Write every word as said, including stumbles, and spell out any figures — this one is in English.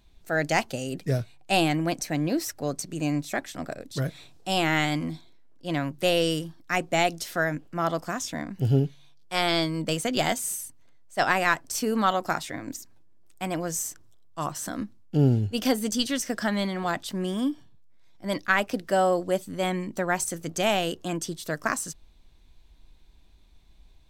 for a decade yeah. and went to a new school to be the instructional coach. Right. And, you know, they, I begged for a model classroom mm-hmm. and they said yes. So I got two model classrooms and it was awesome mm. because the teachers could come in and watch me and then I could go with them the rest of the day and teach their classes.